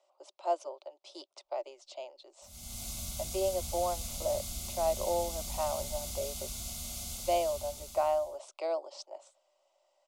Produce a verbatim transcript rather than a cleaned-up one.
was puzzled and piqued by these changes, and being a born flirt, tried all her powers on David, veiled under guileless girlishness.